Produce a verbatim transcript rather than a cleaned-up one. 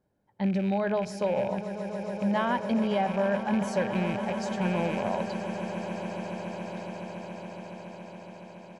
and immortal soul, not in the ever uncertain external world.